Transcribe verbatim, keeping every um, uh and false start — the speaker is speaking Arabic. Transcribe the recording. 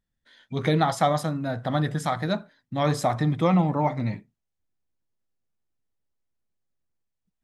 وكلمنا على الساعه مثلا تمانية تسعة كده، نقعد الساعتين بتوعنا ونروح ننام.